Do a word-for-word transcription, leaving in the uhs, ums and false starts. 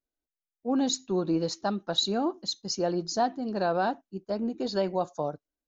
Un estudi d'estampació especialitzat en gravat i tècniques d'aiguafort.